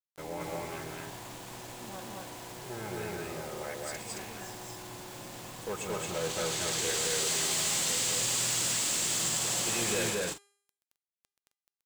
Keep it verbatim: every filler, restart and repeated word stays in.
Fortunately, I don't have to do that.